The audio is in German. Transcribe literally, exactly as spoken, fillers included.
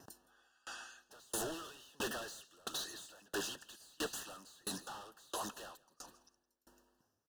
Das wohlriechende Geißblatt ist eine beliebte Zierpflanze in Parks und Gärten.